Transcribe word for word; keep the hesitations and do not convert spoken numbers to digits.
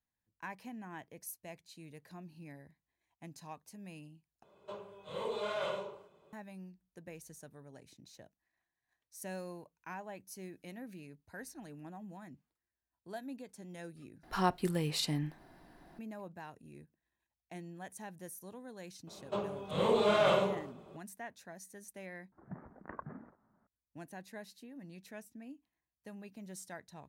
I cannot expect you to come here and talk to me oh, having the basis of a relationship. So I like to interview personally, one-on-one. Let me get to know you. Population. Let me know about you. And let's have this little relationship built. Oh, and once that trust is there, once I trust you and you trust me, then we can just start talking.